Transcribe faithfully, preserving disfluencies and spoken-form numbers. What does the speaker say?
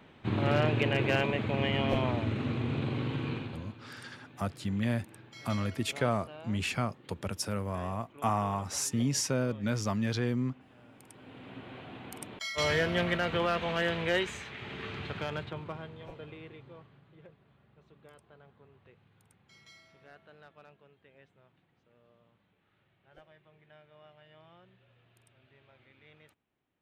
Ah, ginagamit ko ngayon. A tím je analytička Míša Topercerová a s ní se dnes zaměřím. Oh, yan yung ginagawa ko ngayon, guys. Tsaka natsambahan yung daliri ko. Yan, nasugatan ng konti. Sugatan na ako ng konti, guys, no? So, wala ko ibang ginagawa ngayon. Hindi maglilinis.